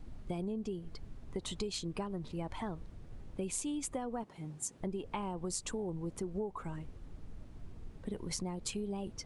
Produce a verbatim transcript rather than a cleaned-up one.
Then indeed, the tradition gallantly upheld, they seized their weapons and the air was torn with the war cry. But it was now too late.